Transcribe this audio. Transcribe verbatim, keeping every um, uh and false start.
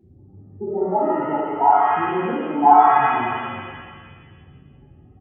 With a manager,